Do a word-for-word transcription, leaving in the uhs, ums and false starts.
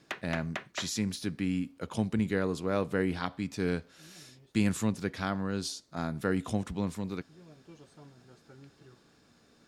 Um, she seems to be a company girl as well, very happy to be in front of the cameras and very comfortable in front of the